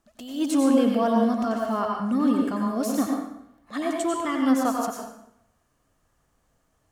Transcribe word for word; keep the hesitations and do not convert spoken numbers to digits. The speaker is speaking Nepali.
यति जोडले बल मतर्फ नहिर्काउनुहोस् न, मलाई चोट लाग्न सक्छ।